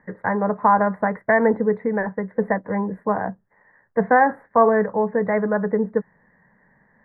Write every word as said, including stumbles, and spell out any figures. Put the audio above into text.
I'm not a part of, so I experimented with two methods for centering the slur. The first followed author David Levithan's